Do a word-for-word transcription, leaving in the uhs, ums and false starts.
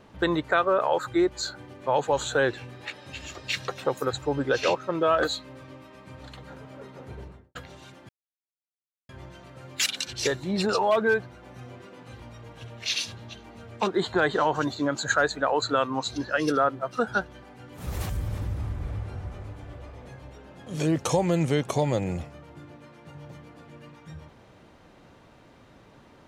wenn die Karre aufgeht, rauf aufs Feld. Ich hoffe, dass Tobi gleich auch schon da ist. Der Diesel orgelt. Und ich gleich auch, wenn ich den ganzen Scheiß wieder ausladen musste, nicht eingeladen habe. Willkommen, willkommen.